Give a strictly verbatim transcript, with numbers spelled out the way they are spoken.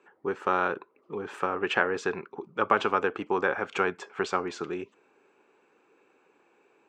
with uh with uh, Rich Harris and a bunch of other people that have joined for Sound recently.